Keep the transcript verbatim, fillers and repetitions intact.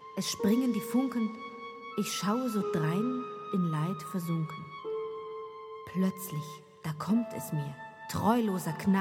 Es springen die Funken, ich schaue so drein in Leid versunken. Plötzlich, da kommt es mir, treuloser Knabe.